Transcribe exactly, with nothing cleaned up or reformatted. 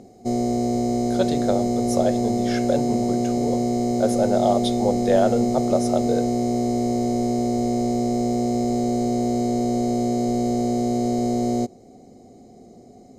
Kritiker bezeichnen die Spendenkultur als eine Art modernen Ablasshandel.